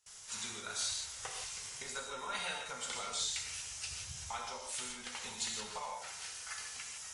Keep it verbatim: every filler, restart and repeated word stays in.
to do with us is that when my hand comes close, I drop food into your bowl.